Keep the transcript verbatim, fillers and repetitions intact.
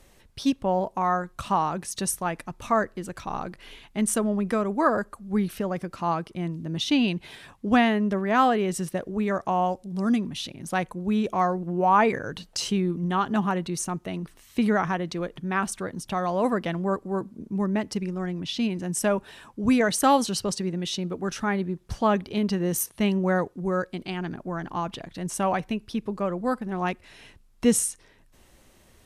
People are cogs, just like a part is a cog. And so when we go to work, we feel like a cog in the machine, when the reality is, is that we are all learning machines. Like, we are wired to not know how to do something, figure out how to do it, master it, and start all over again. We're, we're, we're meant to be learning machines. And so we ourselves are supposed to be the machine, but we're trying to be plugged into this thing where we're inanimate, we're an object. And so I think people go to work and they're like, this